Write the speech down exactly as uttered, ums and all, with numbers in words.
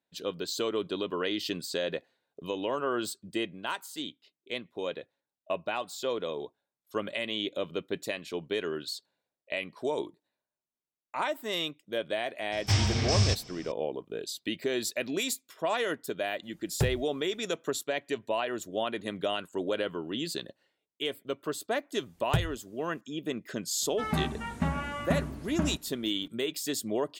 of the SOTO deliberation said the learners did not seek input about SOTO from any of the potential bidders, end quote. I think that that adds even more mystery to all of this, because at least prior to that, you could say, well, maybe the prospective buyers wanted him gone for whatever reason. If the prospective buyers weren't even consulted, that really, to me, makes this more